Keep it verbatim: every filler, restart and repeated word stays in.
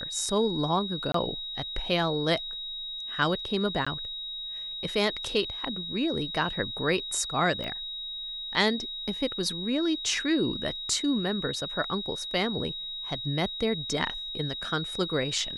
so long ago at Pale Lick, how it came about, if Aunt Kate had really got her great scar there, and if it was really true that two members of her uncle's family had met their death in the conflagration.